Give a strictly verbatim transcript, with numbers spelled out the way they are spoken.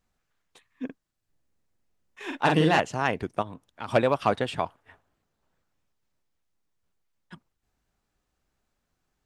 อันนี้แหละใช่ถูกต้องอ่ะเขาเรียกว่า culture shock